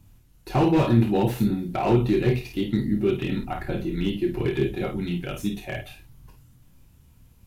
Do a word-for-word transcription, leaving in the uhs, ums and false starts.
Tauber entworfenen Bau direkt gegenüber dem Akademiegebäude der Universität.